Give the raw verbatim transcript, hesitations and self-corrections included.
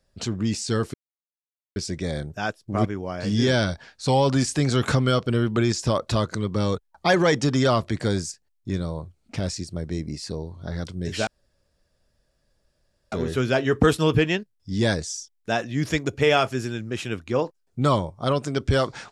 to resurface again. That's probably With, why I do. Yeah. So all these things are coming up and everybody's ta- talking about, I write Diddy off because, you know, Cassie's my baby. So I had to make sure. So is that your personal opinion? Yes. That you think the payoff is an admission of guilt? No, I don't think the payoff.